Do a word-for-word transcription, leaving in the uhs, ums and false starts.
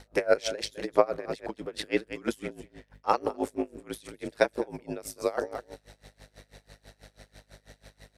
der schlecht für dich war, der nicht gut über dich redet, würdest du ihn anrufen, würdest du dich mit ihm treffen, um ihm das zu sagen?